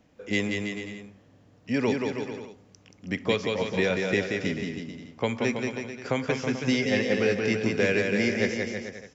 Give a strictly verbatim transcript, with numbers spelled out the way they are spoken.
in, in Europe because of their safety, complete competency and ability to directly